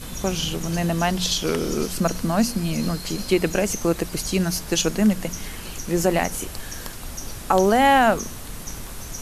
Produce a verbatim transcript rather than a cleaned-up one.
Також вони не менш смертоносні, ну, ті, ті депресії, коли ти постійно сидиш один і ти в ізоляції. Але